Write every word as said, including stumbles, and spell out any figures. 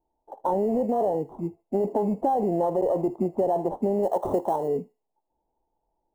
Ani jednoręki nie powitali nowej obietnicy radosnymi okrzykami.